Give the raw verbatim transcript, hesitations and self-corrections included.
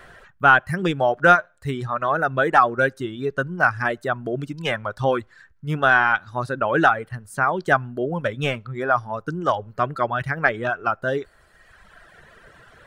Và tháng mười một đó thì họ nói là mới đầu đó chỉ tính là hai trăm bốn mươi chín ngàn mà thôi, nhưng mà họ sẽ đổi lại thành sáu trăm bốn mươi bảy ngàn, có nghĩa là họ tính lộn tổng cộng ở tháng này là tới